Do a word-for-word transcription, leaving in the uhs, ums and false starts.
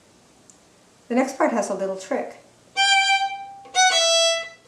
The next part has a little trick.